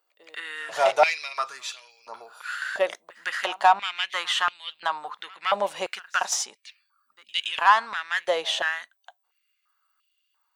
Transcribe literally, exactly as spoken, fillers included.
ועדיין מעמד האישה הוא נמוך. בחלקם מעמד האישה מאוד נמוך. דוגמה מובהקת פרסית. באיראן מעמד האישה